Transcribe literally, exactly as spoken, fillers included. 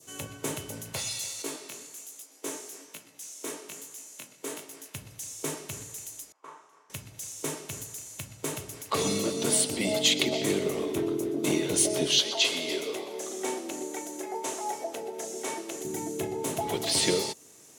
Комната, спички, пирог и остывший чаек. Вот все.